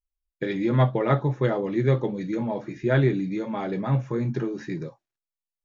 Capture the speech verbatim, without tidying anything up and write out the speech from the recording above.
El idioma polaco fue abolido como idioma oficial y el idioma alemán fue introducido.